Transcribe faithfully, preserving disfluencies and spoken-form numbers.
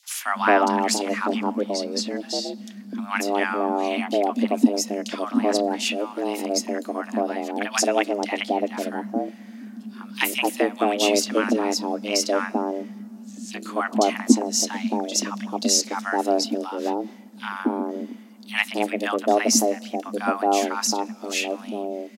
for a while to understand how people were using the service. And we wanted to know, hey, are people picking things that are totally aspirational, or are they things that are core to their life? But it wasn't like a dedicated effort. Um, I think that when we choose to monetize, we're based on the core tenets of the site, which is helping you discover things you love. Um, and I think if we build a place that people go and trust and emotionally